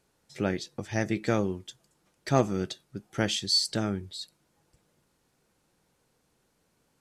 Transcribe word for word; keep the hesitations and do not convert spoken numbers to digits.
Breastplate of heavy gold, covered with precious stones.